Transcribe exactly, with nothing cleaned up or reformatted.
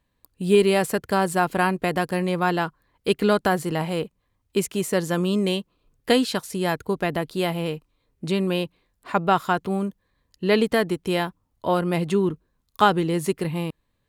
یہ ریاست کا زعفران پیدا کرنے والا اکلوتا ضلع ہے اس کی سرزمین نے کئی شخصیات کو پیدا کیا ہے جن میں حبہ خاتون، للتادتیہ اور مہجور قابل ذکر ہیں۔